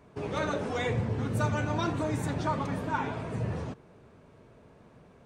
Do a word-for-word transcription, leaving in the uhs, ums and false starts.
Loro due non sapranno manco essere ciò come stai.